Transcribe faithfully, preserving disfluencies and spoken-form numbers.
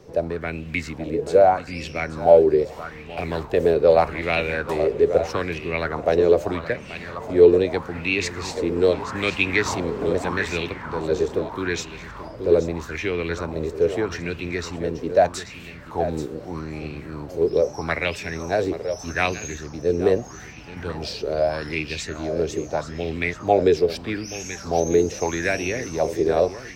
També van visibilitzar i es van moure amb el tema de l'arribada de, de persones durant la campanya de la fruita. Jo l'únic que puc dir és que si no, no tinguéssim, a més a més de, de les estructures de l'administració o de les administracions, si no tinguéssim entitats com, com Arrels Sant Ignasi i d'altres, evidentment, doncs eh, Lleida seria una ciutat molt més, molt més hostil, molt menys solidària i al final